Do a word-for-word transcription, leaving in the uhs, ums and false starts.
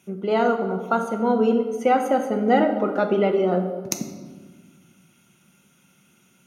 empleado como fase móvil, se hace ascender por capilaridad.